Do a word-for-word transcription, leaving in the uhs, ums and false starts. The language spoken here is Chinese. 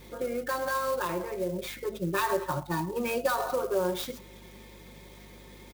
对于刚刚来的人是个挺大的挑战，因为要做的事情